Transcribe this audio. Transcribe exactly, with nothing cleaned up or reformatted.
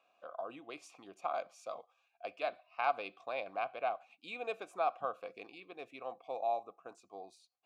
or are you wasting your time? So again, have a plan, map it out. Even if it's not perfect, and even if you don't pull all the principles